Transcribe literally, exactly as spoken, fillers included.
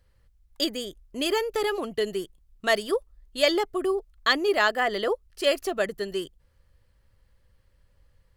ఇది నిరంతరం ఉంటుంది మరియు ఎల్లప్పుడూ అన్ని రాగాలలో చేర్చబడుతుంది.